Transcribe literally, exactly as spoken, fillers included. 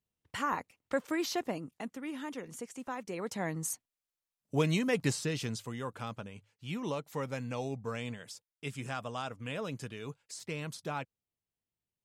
Pack for free shipping and three sixty-five day returns. When you make decisions for your company, you look for the no-brainers. If you have a lot of mailing to do, Stamps dot com